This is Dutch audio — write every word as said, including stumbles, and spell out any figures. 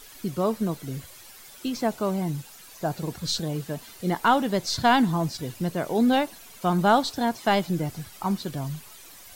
die bovenop ligt. Isa Cohen staat erop geschreven in een ouderwets schuin handschrift met daaronder Van Wouwstraat vijfendertig, Amsterdam.